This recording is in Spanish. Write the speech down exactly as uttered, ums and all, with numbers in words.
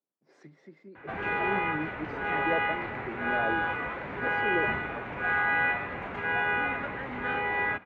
Sí, sí, sí, es que tiene es una idea tan genial. No solo